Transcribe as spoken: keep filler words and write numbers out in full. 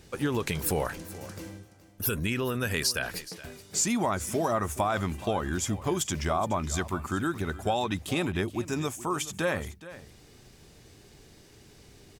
what you're looking for. The needle in the haystack. See why four out of five employers who post a job on ZipRecruiter get a quality candidate within the first day.